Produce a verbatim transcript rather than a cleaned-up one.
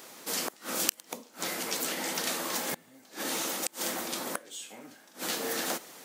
This one.